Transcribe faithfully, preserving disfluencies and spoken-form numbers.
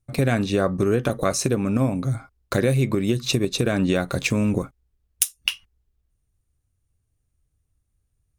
k'erangi ya bururu etakwasire munonga kari ahaiguru y'ekicebe ky'erangi ya kacungwa.